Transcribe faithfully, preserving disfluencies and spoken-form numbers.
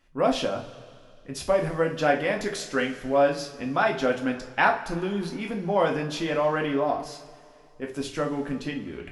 Russia, in spite of her gigantic strength, was, in my judgment, apt to lose even more than she had already lost, if the struggle continued.